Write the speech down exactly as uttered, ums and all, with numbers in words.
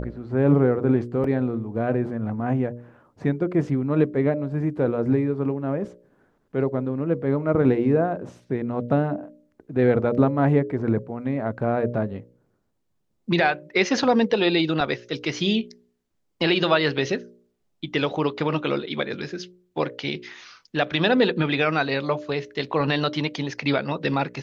que sucede alrededor de la historia, en los lugares, en la magia. Siento que si uno le pega, no sé si te lo has leído solo una vez, pero cuando uno le pega una releída, se nota de verdad la magia que se le pone a cada detalle. Mira, ese solamente lo he leído una vez. El que sí he leído varias veces, y te lo juro, qué bueno que lo leí varias veces, porque la primera me, me obligaron a leerlo fue este, El coronel no tiene quien le escriba, ¿no? De Márquez.